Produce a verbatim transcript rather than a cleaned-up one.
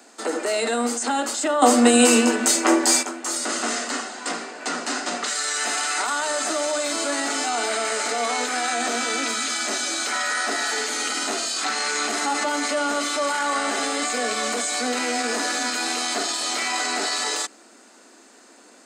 But they don't touch on me. Eyes are weeping, eyes are red. A bunch of flowers in the street.